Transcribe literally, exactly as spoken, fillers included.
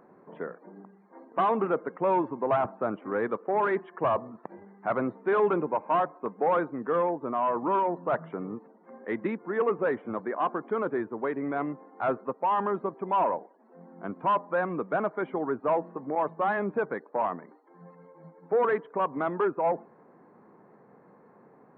Sure. Founded at the close of the last century, the four H clubs have instilled into the hearts of boys and girls in our rural sections a deep realization of the opportunities awaiting them as the farmers of tomorrow, and taught them the beneficial results of more scientific farming. four H club members also